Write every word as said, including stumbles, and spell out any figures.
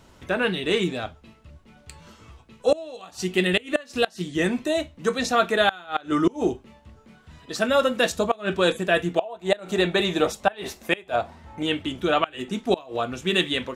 Están a Nereida. ¡Oh! Así que Nereida es la siguiente. Yo pensaba que era Lulu. Les han dado tanta estopa con el poder Z de tipo agua que ya no quieren ver hidrostales Z. Ni en pintura. Vale, tipo agua. Nos viene bien porque